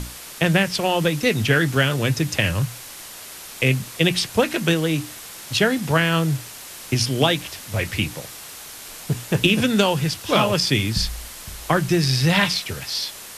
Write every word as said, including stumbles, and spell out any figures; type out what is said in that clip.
And that's all they did. And Jerry Brown went to town. And inexplicably, Jerry Brown is liked by people, even though his policies well, are disastrous.